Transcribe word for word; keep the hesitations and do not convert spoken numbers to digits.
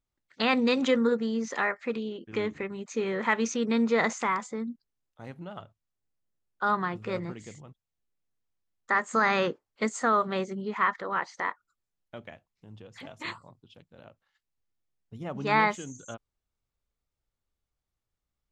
And ninja movies are pretty good for Ooh. me too. Have you seen Ninja Assassin? I have not. Oh my Is that a pretty good goodness. one? That's like it's so amazing. You have to watch that. Okay. Ninja Assassin. I'll have to check that out. But yeah, when you mentioned uh, Yes.